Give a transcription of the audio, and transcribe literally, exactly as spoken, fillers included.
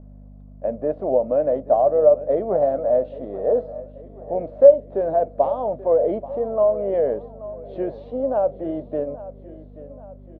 And this woman, a daughter of Abraham as she is, whom Satan had bound for eighteen long years, should she not be been